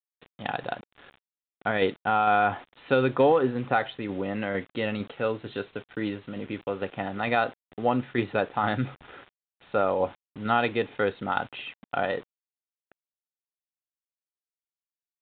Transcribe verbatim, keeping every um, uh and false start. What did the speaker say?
Yeah, I died. Alright, uh, so the goal isn't to actually win or get any kills, it's just to freeze as many people as I can. I got one freeze that time, so not a good first match. Alright.